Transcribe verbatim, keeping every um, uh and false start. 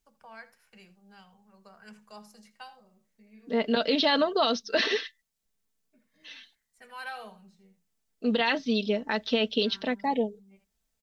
Suporto frio, não. Eu, go- eu gosto de calor. Frio. É, não, eu já não gosto. Você mora onde? Em Brasília, aqui é quente pra Ah, caramba.